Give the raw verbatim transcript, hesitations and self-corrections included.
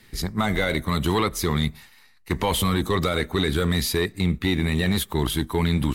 magari con agevolazioni che possono ricordare quelle già messe in piedi negli anni scorsi con industrie